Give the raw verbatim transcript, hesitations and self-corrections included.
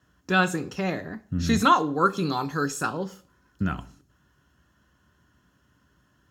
doesn't care. Mm-hmm. She's not working on herself. No.